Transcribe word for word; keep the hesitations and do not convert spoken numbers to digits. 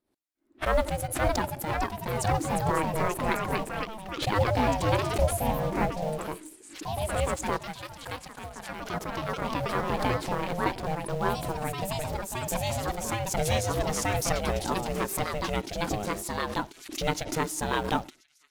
Genetic tests allowed. Genetic tests allowed.